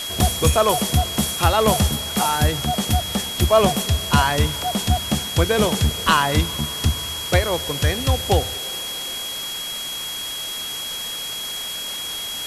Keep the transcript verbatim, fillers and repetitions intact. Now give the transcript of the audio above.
Gózalo, jálalo, ay, chúpalo, ay, muérdelo, ay, pero con Tecnopo.